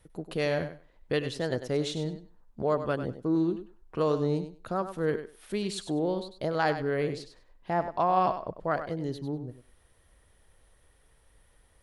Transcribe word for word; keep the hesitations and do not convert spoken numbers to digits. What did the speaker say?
care, better sanitation, more abundant food, clothing, comfort, free schools, and libraries have all a part in this movement.